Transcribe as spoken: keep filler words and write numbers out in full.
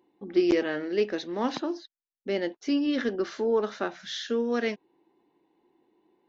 Zoogdieren, like as mossels, binne tige gefoelich foar fersuoring.